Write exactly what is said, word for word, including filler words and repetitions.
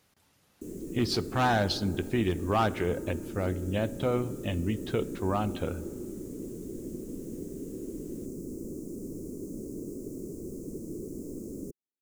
He surprised and defeated Roger at Fragneto and retook Taranto.